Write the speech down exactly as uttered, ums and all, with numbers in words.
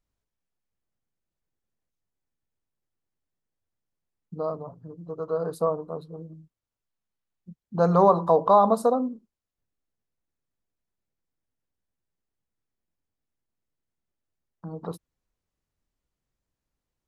لا لا، ده ده, ده إثارة ده أصلاً. ده اللي هو القوقعة مثلا.